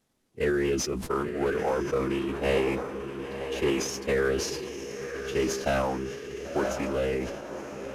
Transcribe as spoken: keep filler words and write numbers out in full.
Areas of Burntwood are Boney A, Chase Terrace, Chasetown, Portsea Lake,